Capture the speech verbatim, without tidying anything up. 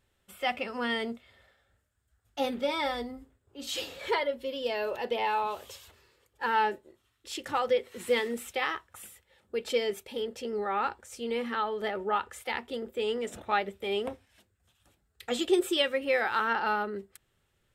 second one. And then she had a video about, uh, she called it Zen Stacks, which is painting rocks. You know how the rock stacking thing is quite a thing. As you can see over here, I, um,